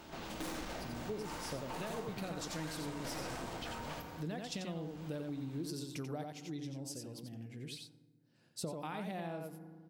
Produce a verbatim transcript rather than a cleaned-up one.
So that would be kind of the strengths and weaknesses of the channel. The next channel that we use is direct regional sales managers. So I have